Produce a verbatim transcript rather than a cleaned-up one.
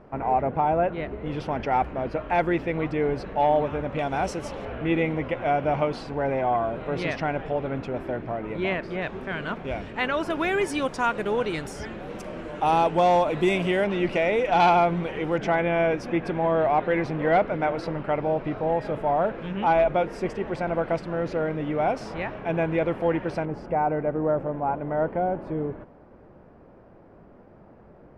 on autopilot. Yeah. You just want draft mode. So everything we do is all within the P M S. It's meeting the uh, the hosts where they are versus yeah. trying to pull them into a third party. Yeah, yeah, fair enough. Yeah. And also, where is your target audience? Uh, well, being here in the U K, um, we're trying to speak to more operators in Europe and met with some incredible people so far. Mm-hmm. uh, about sixty percent of our customers are in the U S, yeah. and then the other forty percent is scattered everywhere from Latin America to